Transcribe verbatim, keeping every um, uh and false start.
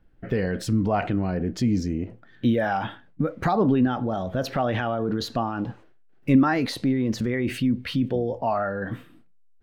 there. It's in black and white. It's easy. Yeah, but probably not well. That's probably how I would respond. In my experience, very few people are